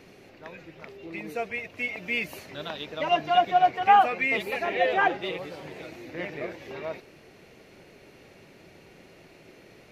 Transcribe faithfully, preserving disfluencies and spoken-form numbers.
तीन सौ बीस ना ना एक राउंड चलो चलो चलो तीन सौ बीस चल